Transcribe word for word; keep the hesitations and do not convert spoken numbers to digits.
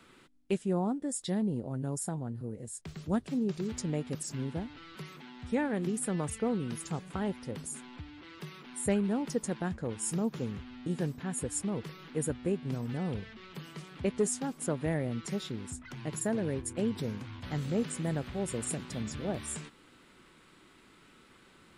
If you're on this journey or know someone who is, what can you do to make it smoother? Here are Lisa Mosconi's top five tips. Say no to tobacco smoking. Even passive smoke is a big no-no. It disrupts ovarian tissues, accelerates aging, and makes menopausal symptoms worse.